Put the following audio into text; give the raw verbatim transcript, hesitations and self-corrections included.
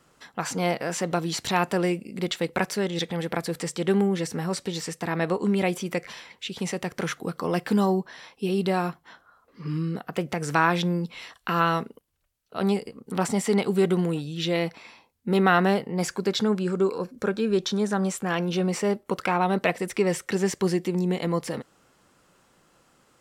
Vlastně se bavíš s přáteli, kde člověk pracuje, když řekneme, že pracuje v cestě domů, že jsme hospic, že se staráme o umírající, tak všichni se tak trošku jako leknou, jejda, hmm, a teď tak zvážní. A oni vlastně si neuvědomují, že my máme neskutečnou výhodu proti většině zaměstnání, že my se potkáváme prakticky veskrze s pozitivními emocemi.